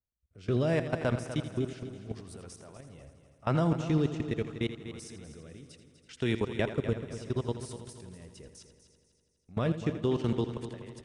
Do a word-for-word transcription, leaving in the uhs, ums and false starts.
Желая отомстить бывшему мужу за расставание, она учила четырехлетнего сына говорить, что его якобы насиловал собственный отец. Мальчик должен был повторять